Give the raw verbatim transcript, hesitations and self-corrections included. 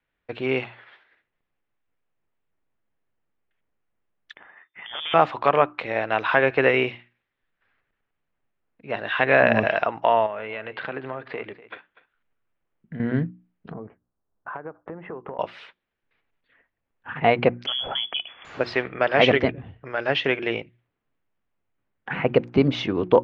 لك ايه؟ بقى افكرك انا على حاجه كده ايه، يعني حاجه. قول. أم اه يعني تخلي دماغك تقلب. امم قول. حاجه بتمشي وتقف. حاجة بت... بس ملهاش حاجة رجل. بت... ملهاش رجلين. حاجة بتمشي وتقف.